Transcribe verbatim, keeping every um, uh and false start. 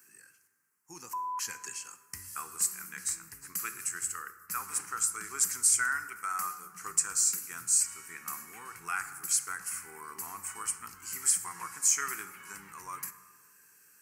Who the f*** set this up? Elvis and Nixon. Completely true story. Elvis Presley was concerned about the protests against the Vietnam War, lack of respect for law enforcement. He was far more conservative than a lot of people.